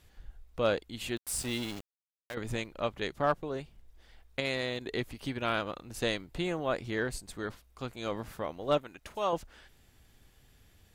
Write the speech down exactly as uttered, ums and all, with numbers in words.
but you should see everything update properly. And if you keep an eye on the same P M light here, since we're clicking over from eleven to twelve,